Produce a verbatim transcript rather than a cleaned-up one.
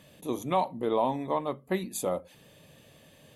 Does not belong on a pizza.